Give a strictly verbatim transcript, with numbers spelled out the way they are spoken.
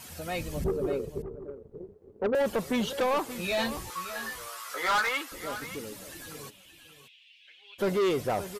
Sa maig mo, sa maig. Ano to fish to? Iyan. Iyan ni? Sige, isa.